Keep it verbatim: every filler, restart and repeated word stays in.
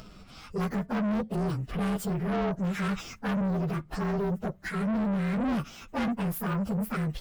แล้วก็ต้นนี้เป็นแหล่งแพร่เชื้อโรคนะคะก็มีระดับคลอรีนตกค้างในน้ำเนี่ยตั้งแต่สองถึงสาม